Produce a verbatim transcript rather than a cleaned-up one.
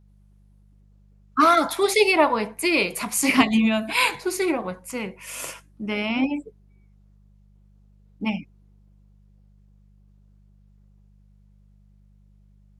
아, 초식이라고 했지? 잡식 아니면 초식이라고 했지? 네. 네.